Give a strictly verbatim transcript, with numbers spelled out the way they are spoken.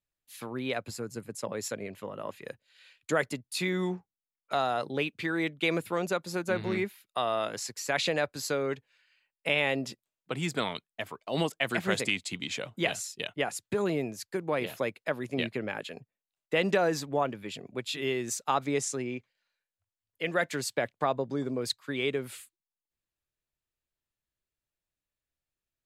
three episodes of It's Always Sunny in Philadelphia. Directed two uh, late period Game of Thrones episodes, I mm-hmm. believe, uh, a Succession episode, and but he's been on every almost every everything. prestige T V show. Yes, yeah, yeah. yes, Billions, Good Wife, yeah. like everything yeah. you can imagine. Then does WandaVision, which is obviously, in retrospect, probably the most creative